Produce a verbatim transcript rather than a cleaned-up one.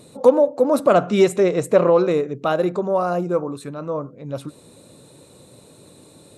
¿Cómo, cómo es para ti este, este rol de, de padre y cómo ha ido evolucionando en las últimas?